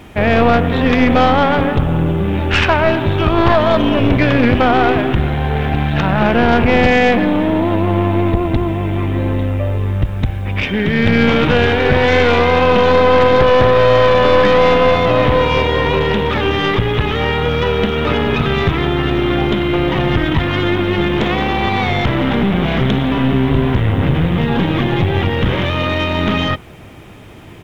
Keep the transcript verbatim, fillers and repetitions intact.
해왔지만 할 수 없는 그 말 사랑해요 그대여